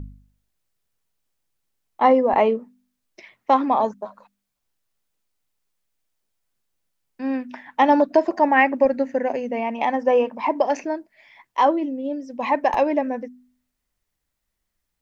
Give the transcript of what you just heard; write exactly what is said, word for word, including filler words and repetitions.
ايوه ايوه، فاهمه قصدك. امم انا متفقه معاك برضو في الرأي ده، يعني انا زيك بحب اصلا قوي الميمز، وبحب قوي لما